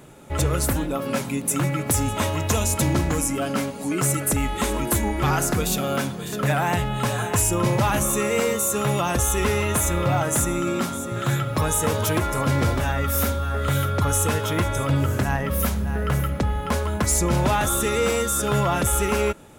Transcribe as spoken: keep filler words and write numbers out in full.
Just full of negativity. You just too nosy and inquisitive. You too ask question, yeah. So I say, so I say, so I say, concentrate on your life. Concentrate on your life. So I say, so I say.